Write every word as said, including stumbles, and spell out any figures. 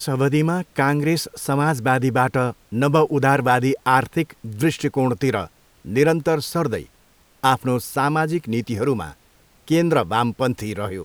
सवदिमा काङ्ग्रेस समाजवादीबाट नवउदारवादी आर्थिक दृष्टिकोणतिर निरन्तर सर्दै आफ्नो सामाजिक नीतिहरूमा केन्द्र वामपन्थी रह्यो।